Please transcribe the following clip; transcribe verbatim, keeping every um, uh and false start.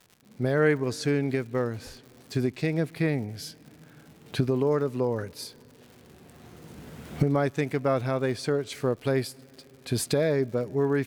Mary will soon give birth to the King of Kings, to the Lord of Lords. We might think about how they searched for a place to stay, but were